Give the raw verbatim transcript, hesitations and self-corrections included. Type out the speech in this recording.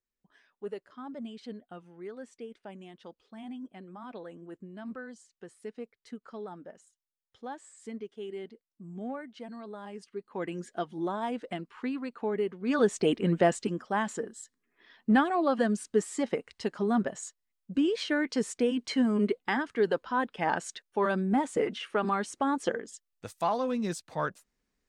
with a combination of real estate financial planning and modeling with numbers specific to Columbus, plus syndicated, more generalized recordings of live and pre-recorded real estate investing classes, not all of them specific to Columbus. Be sure to stay tuned after the podcast for a message from our sponsors. The following is part